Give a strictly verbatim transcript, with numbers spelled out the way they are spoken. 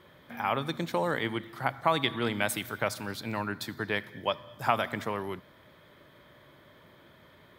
out of the controller, it would probably get really messy for customers in order to predict what, how that controller would